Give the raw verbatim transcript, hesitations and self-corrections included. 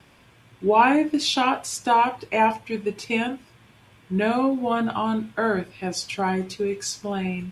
Why the shot stopped after the tenth, no one on Earth has tried to explain.